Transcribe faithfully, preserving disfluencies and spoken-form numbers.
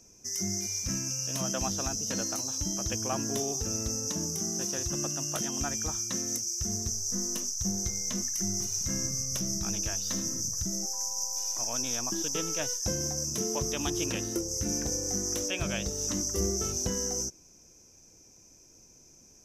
Dan kalau ada masalah nanti saya datanglah Pantai Kelambu. Saya cari tempat-tempat yang menarik lah. Nah nih guys. Oh ini yang maksud dia nih guys. Spot dia mancing guys. Tengok guys.